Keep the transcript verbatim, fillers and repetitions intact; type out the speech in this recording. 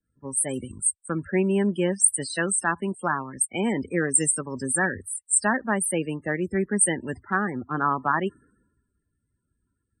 savings. From premium gifts to show-stopping flowers and irresistible desserts, start by saving thirty-three percent with Prime on all body